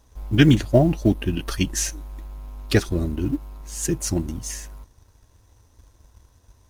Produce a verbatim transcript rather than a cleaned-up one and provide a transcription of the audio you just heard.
deux mille trente route de Trix, quatre-vingt-deux, sept cent dix.